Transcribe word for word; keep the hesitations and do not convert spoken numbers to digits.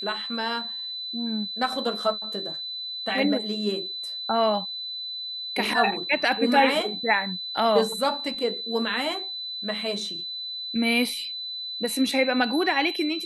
لحمة. مم. ناخد الخط ده بتاع حلو. المقليات اه الأول، كحاجات ابيتايزرز ومعاه يعني. اه بالظبط كده، ومعاه محاشي. ماشي، بس مش هيبقى مجهود عليك ان انت